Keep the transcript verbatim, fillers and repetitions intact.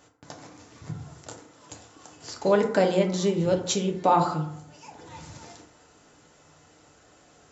сколько лет живет черепаха